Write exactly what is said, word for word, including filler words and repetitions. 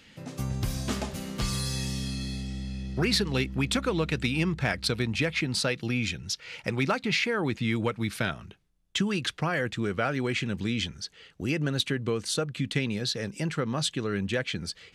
Recently, we took a look at the impacts of injection site lesions, and we'd like to share with you what we found. Two weeks prior to evaluation of lesions, we administered both subcutaneous and intramuscular injections